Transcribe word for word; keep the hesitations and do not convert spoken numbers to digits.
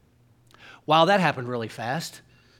Wow, that happened really fast.